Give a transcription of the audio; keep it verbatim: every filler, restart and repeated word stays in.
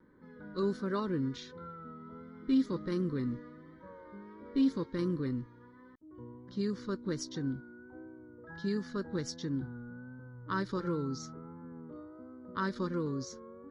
O for orange. P for penguin. P for penguin. Q for question. Q for question. I for rose. I for rose.